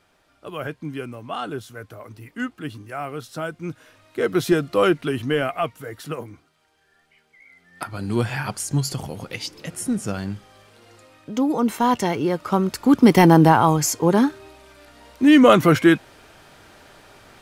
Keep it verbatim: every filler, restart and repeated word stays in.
Aber hätten wir normales Wetter und die üblichen Jahreszeiten, gäbe es hier deutlich mehr Abwechslung. Aber nur Herbst muss doch auch echt ätzend sein. Du und Vater, ihr kommt gut miteinander aus, oder? Niemand versteht